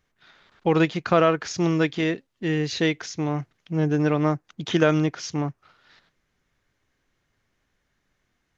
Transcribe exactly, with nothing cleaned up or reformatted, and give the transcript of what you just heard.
Oradaki karar kısmındaki e, şey kısmı, ne denir ona? İkilemli kısmı.